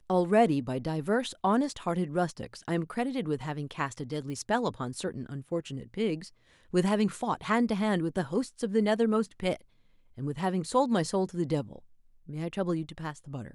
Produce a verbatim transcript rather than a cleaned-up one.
Already, by diverse, honest-hearted rustics, I am credited with having cast a deadly spell upon certain unfortunate pigs, with having fought hand-to-hand with the hosts of the nethermost pit, and with having sold my soul to the devil. May I trouble you to pass the butter?